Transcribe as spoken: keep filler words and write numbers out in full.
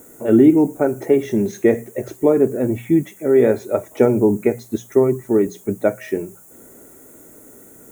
Illegal plantations get exploited and huge areas of jungle gets destroyed for its production.